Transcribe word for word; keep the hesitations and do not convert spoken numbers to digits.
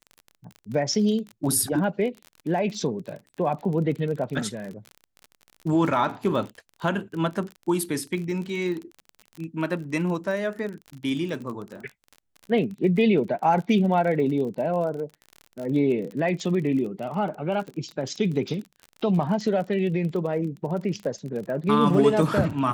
वैसे ही उस यहाँ पे लाइट शो होता है, तो आपको वो देखने में काफी अच्छा, मजा आएगा। वो रात के वक्त हर मतलब कोई स्पेसिफिक दिन के मतलब दिन होता है या फिर डेली लगभग होता है? नहीं, ये डेली होता है, आरती हमारा डेली होता है और ये लाइट शो भी डेली होता है। हाँ, अगर आप स्पेसिफिक देखें तो महाशिवरात्रि के दिन तो भाई बहुत ही स्पेसिफिक रहता है, क्योंकि हाँ वो तो भोलेनाथ का